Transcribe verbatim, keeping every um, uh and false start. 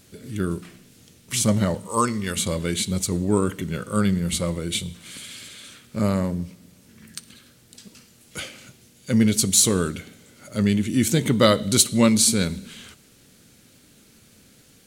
you're somehow earning your salvation. That's a work, and you're earning your salvation. Um, I mean, it's absurd. I mean, if you think about just one sin,